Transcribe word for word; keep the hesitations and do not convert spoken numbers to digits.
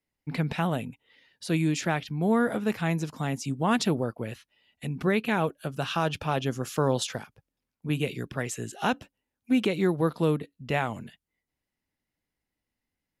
and compelling, so you attract more of the kinds of clients you want to work with and break out of the hodgepodge of referrals trap. We get your prices up, we get your workload down.